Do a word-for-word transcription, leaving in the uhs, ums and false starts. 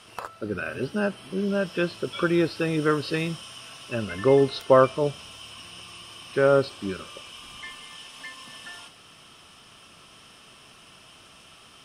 Look at that. Isn't that, isn't that just the prettiest thing you've ever seen? And the gold sparkle. Just beautiful.